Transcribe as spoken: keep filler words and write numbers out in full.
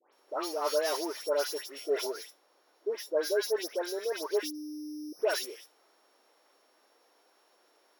तंग आ गया हूँ इस तरह से जीते हुए। इस दलदल से निकलने में मुझे चाहिए।